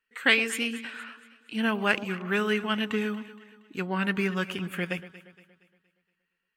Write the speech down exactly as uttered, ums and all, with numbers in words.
crazy? You know what you really want to do? You want to be looking for the